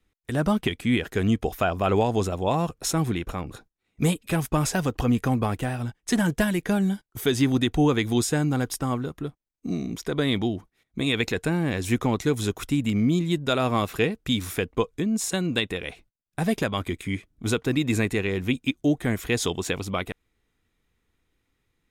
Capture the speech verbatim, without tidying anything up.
La Banque Q est reconnue pour faire valoir vos avoirs sans vous les prendre. Mais quand vous pensez à votre premier compte bancaire, tu sais, dans le temps à l'école, là, vous faisiez vos dépôts avec vos scènes dans la petite enveloppe. Hum, c'était bien beau. Mais avec le temps, ce vieux compte-là vous a coûté des milliers de dollars en frais, puis vous ne faites pas une scène d'intérêt. Avec la Banque Q, vous obtenez des intérêts élevés et aucun frais sur vos services bancaires.